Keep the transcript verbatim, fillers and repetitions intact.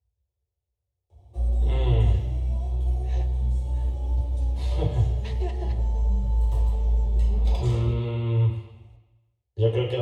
Mm. Mm, yo creo que